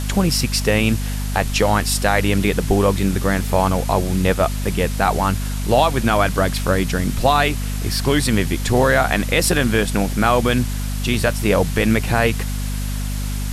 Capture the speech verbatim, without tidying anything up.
twenty sixteen at Giants Stadium to get the Bulldogs into the grand final. I will never forget that one. Live with no ad breaks free during play, exclusive in Victoria, and Essendon versus North Melbourne. Geez, that's the old Ben McKay